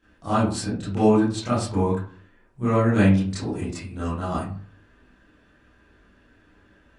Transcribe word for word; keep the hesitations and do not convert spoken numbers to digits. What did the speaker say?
I was sent to board in Strasbourg, where I remained until eighteen oh nine.